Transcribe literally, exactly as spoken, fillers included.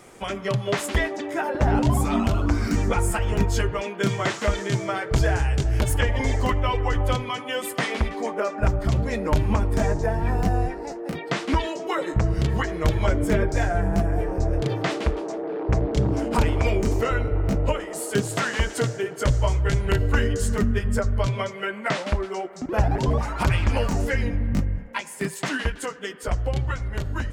Man, you must get collapsed. Pass science around them, I can imagine. Skin coulda white and man, your skin coulda black. And we no matter that. No way, we no matter that. I move then, I say straight to the top. And when we preach to the top, and man, me now look back. I move in, I say straight to the top. And when we reach